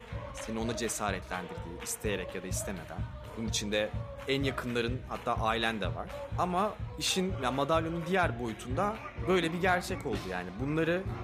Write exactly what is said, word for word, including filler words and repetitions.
seni ona cesaretlendirdiği, isteyerek ya da istemeden. Bunun içinde en yakınların, hatta ailen de var. Ama işin, yani madalyonun diğer boyutunda böyle bir gerçek oldu yani. Bunları